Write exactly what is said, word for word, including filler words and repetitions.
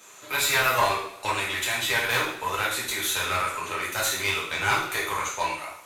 Presiara dol o negligència greu podrà exigir-se la responsabilitat civil o penal que corresponga.